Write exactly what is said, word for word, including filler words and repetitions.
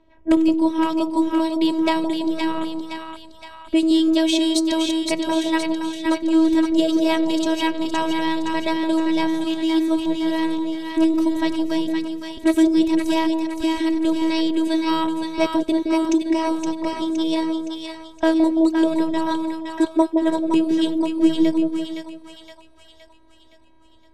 Đông nghi của họ nghi của họ điềm đau điềm đau tuy nhiên giáo sư Story cách bao rằng mặc dù thật dễ dàng để cho rằng bao loạn và đang luôn làm nguyên lý không loạn, nhưng không phải như vậy. Đối với người tham gia hành động này, đối với họ lại có tính năng trung cao và có ý nghĩa ở một mức độ nào đó, cướp bóc là một biểu hiện của quyền lực.